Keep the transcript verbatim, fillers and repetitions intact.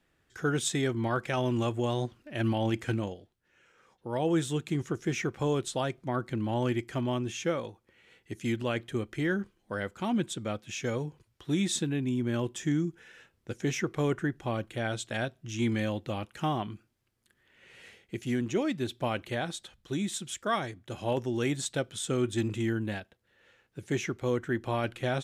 courtesy of Mark Allen Lovewell and Molly Knoll. We're always looking for Fisher poets like Mark and Molly to come on the show. If you'd like to appear or have comments about the show, please send an email to the Fisher Poetry Podcast at gmail dot com. If you enjoyed this podcast, please subscribe to haul the latest episodes into your net. The Fisher Poetry Podcast